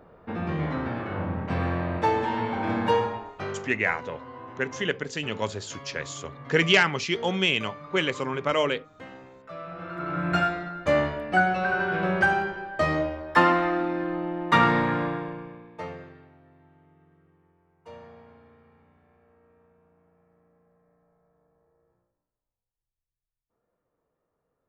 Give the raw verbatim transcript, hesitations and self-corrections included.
Spiegato per filo e per segno cosa è successo. Crediamoci o meno, quelle sono le parole